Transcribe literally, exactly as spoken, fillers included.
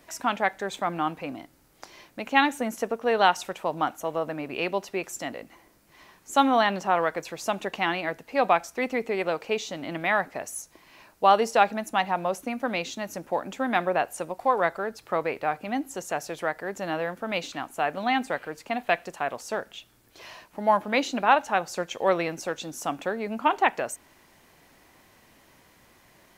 Contractors from non-payment. Mechanics liens typically last for twelve months, although they may be able to be extended. Some of the land and title records for Sumter County are at the P O Box three three three location in Americus. While these documents might have most of the information, it's important to remember that civil court records, probate documents, assessor's records, and other information outside the land's records can affect a title search. For more information about a title search or lien search in Sumter, you can contact us.